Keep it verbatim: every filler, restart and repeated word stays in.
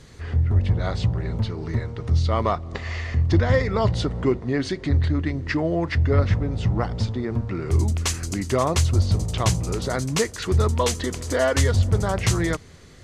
Richard Astbury until the end of the summer. Today, lots of good music, including George Gershwin's Rhapsody in Blue. We dance with some tumblers and mix with a multifarious menagerie of